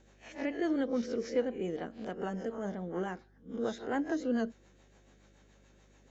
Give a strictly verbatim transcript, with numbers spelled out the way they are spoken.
Es tracta d'una construcció de pedra, de planta quadrangular, dues plantes i una